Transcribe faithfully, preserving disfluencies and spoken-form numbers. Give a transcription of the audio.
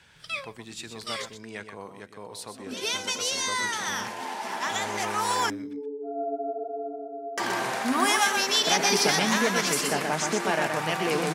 powiedzieć jednoznacznie mi jako, jako osobie, czy ten zakaz jest dobry, czy nie. Prácticamente necesita pasto para ponerle un